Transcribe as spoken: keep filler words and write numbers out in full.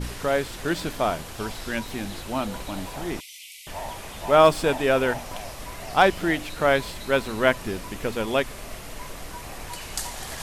Christ crucified, First Corinthians one twenty-three. Well, said the other, I preach Christ resurrected because I like